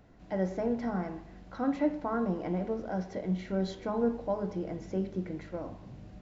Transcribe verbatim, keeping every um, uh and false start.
At the same time, contract farming enables us to ensure stronger quality and safety control.